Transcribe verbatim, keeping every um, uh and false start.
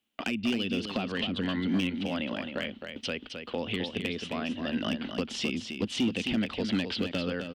ideally those collaborations are more meaningful anyway, right? It's like, it's like, cool, here's the baseline, and then like let's see let's see if the chemicals mix with other